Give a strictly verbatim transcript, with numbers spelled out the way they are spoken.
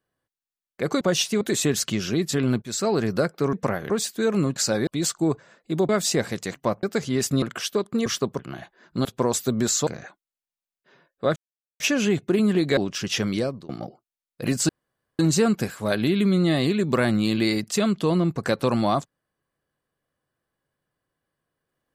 Какой почти вот и сельский житель написал редактору правильно, просит вернуть совет списку, ибо во всех этих патетах есть не только что-то не что правильное, но это просто бессовестное. Вообще же их приняли лучше, чем я думал. Рецензенты хвалили меня или бранили тем тоном, по которому автор